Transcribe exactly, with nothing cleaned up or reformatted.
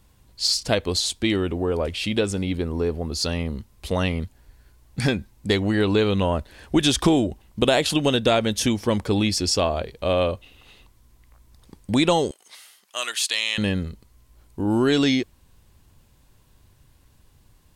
type of spirit where like she doesn't even live on the same plane that we're living on, which is cool. But I actually want to dive into from Khaleesi's side. Uh, we don't understand and really